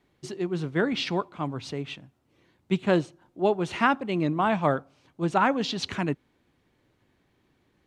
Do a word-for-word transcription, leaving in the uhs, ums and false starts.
It was a very short conversation because what was happening in my heart was I was just kind of